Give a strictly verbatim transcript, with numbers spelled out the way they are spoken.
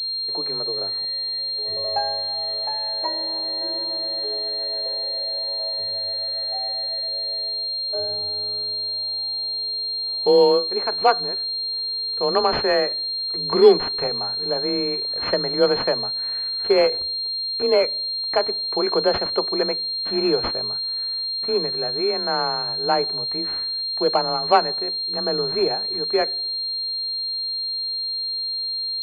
κινηματογράφου. Ο Ρίχαρτ Βάγνερ το ονόμασε Grundthema, δηλαδή θεμελιώδες θέμα. Και είναι κάτι πολύ κοντά σε αυτό που λέμε κυρίως θέμα. Τι είναι δηλαδή? Ένα leitmotiv που επαναλαμβάνεται, μια μελωδία η οποία